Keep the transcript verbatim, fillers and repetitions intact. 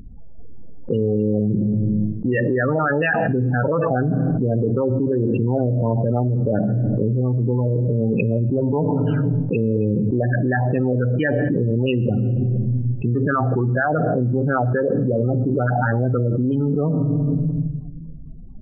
Eh, y, de, y de alguna manera desarrollan durante todo el siglo diecinueve, estamos hablando, o sea, pensemos un poco en, en el tiempo, eh, la, la semiología eh, médica, que empiezan a ocultar, empiezan a hacer diagnósticos a método clínico